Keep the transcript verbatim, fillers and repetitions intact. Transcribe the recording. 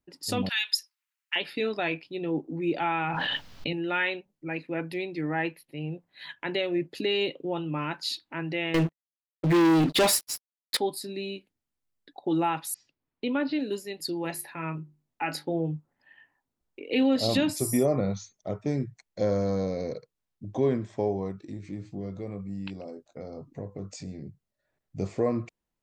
sometimes I feel like, you know, we are in line, like we're doing the right thing, and then we play one match, and then we just totally collapse. Imagine losing to West Ham at home. It was Um, to be just, honest, I think uh going forward, if if we're gonna be like a proper team, the front